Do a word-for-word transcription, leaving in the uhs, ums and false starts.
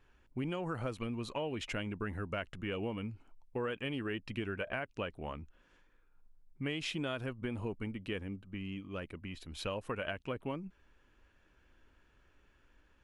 We know her husband was always trying to bring her back to be a woman, or at any rate to get her to act like one. May she not have been hoping to get him to be like a beast himself or to act like one?